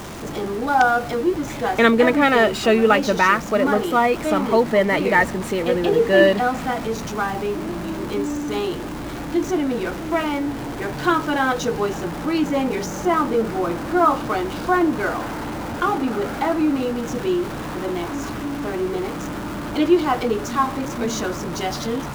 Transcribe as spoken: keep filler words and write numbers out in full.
and love, and we discussed. And I'm gonna kind of show you like the back, what it looks like. So I'm hoping that you guys can see it really, really good. Anything else that is driving you insane. Consider me your friend, your confidant, your voice of reason, your sounding board, girlfriend, friend girl. I'll be whatever you need me to be for the next thirty minutes. And if you have any topics or show suggestions,